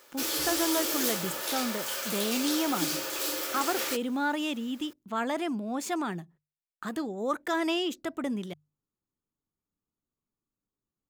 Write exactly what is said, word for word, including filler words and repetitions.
പുസ്തകങ്ങൾക്കുള്ള discount ദയനീയമാണ്. അവർ പെരുമാറിയ രീതി വളരെ മോശമാണ്. അത് ഓർക്കാനേ ഇഷ്ടപ്പെടുന്നില്ല.